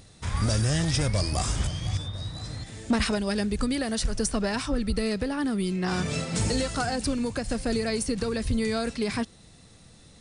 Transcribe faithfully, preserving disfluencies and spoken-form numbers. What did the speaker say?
منال جاب الله. مرحبا واهلا بكم الى نشرة الصباح، والبداية بالعناوين. لقاءات مكثفة لرئيس الدولة في نيويورك لحشد